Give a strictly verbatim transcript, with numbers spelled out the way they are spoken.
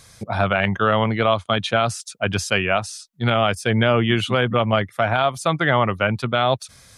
I have anger I want to get off my chest, I just say yes. You know, I say no usually, but I'm like, if I have something I want to vent about,